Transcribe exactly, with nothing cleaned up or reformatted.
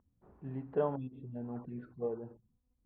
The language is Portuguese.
Literalmente, né? Não tem escolha.